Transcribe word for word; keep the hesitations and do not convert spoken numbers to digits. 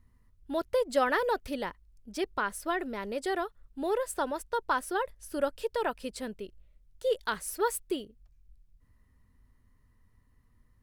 ମୋତେ ଜଣା ନଥିଲା ଯେ ପାସୱାର୍ଡ ମ୍ୟାନେଜର ମୋର ସମସ୍ତ ପାସୱାର୍ଡ ସୁରକ୍ଷିତ ରଖିଛନ୍ତି। କି ଆଶ୍ୱସ୍ତି!